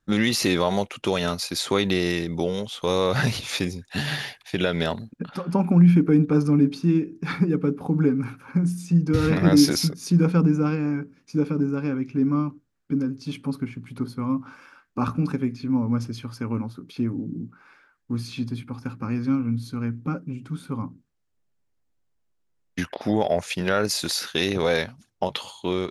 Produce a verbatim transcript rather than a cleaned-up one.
Mais lui, c'est vraiment tout ou rien. C'est soit il est bon, soit il fait, il fait de la merde. Tant, tant qu'on lui fait pas une passe dans les pieds, il n'y a pas de problème. S'il doit arrêter Ouais, des, c'est ça. si- s'il doit faire des arrêts, euh, s'il doit faire des arrêts avec les mains, penalty, je pense que je suis plutôt serein. Par contre, effectivement, moi, c'est sûr, c'est relance au pied ou, ou si j'étais supporter parisien, je ne serais pas du tout serein. Du coup, en finale, ce serait ouais, entre